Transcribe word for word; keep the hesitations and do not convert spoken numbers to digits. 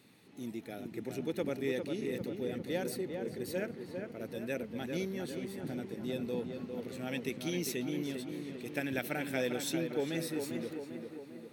indicada. Que por supuesto a partir de aquí esto puede ampliarse, puede crecer para atender más niños. Hoy se están atendiendo aproximadamente quince niños que están en la franja de los cinco meses y los